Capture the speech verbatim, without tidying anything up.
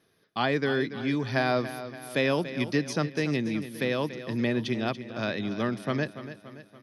Either you have failed, you did something and you failed in managing up, uh, and you learned from it,